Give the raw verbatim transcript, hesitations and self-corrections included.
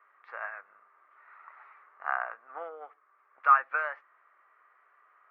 um, uh, more diverse